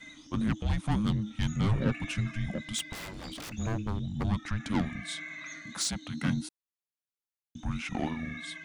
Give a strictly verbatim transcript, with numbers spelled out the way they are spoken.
Unhappily for him, he had no opportunity of displaying his abnormal military talents, except against the British Isles.